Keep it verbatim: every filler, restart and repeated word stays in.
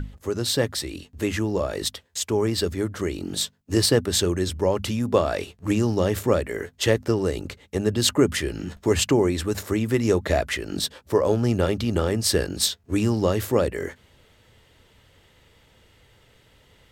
For the sexy, visualized stories of your dreams, this episode is brought to you by Real Life Writer. Check the link in the description for stories with free video captions for only ninety-nine cents. Real Life Writer.